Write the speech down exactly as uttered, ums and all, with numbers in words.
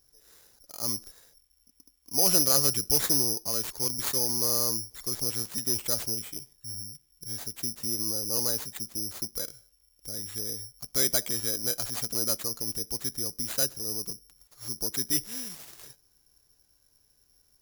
Um, môžem nazvať, že posunul, ale skôr by som, uh, skôr som, že sa cítim šťastnejší. Mm-hmm. Že sa cítim, normálne sa cítim super. Takže, a to je také, že ne, asi sa to nedá celkom tie pocity opísať, lebo to, to sú pocity.